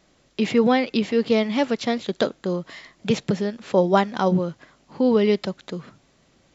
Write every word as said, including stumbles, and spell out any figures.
if you want if you can have a chance to talk to this person for one hour who will you talk to